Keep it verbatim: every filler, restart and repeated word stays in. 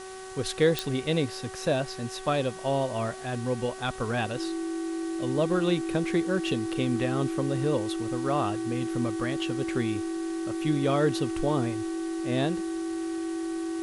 With scarcely any success in spite of all our admirable apparatus, a lubberly country urchin came down from the hills with a rod made from a branch of a tree, a few yards of twine, and,